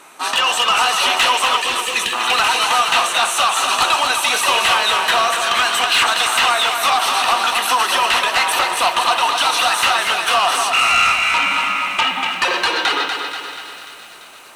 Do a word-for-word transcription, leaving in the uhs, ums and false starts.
Girls on the high street, girls on the police wanna hang around us, that's us. I don't wanna see a stone island cars. Man talking, I just smile and blush. I'm looking for a girl with an X factor, but I don't judge like Simon does.